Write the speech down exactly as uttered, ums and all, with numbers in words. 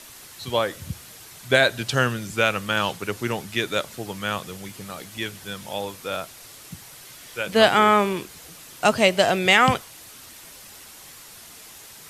So like that determines that amount, but if we don't get that full amount, then we cannot give them all of that. That the number. um, okay, the amount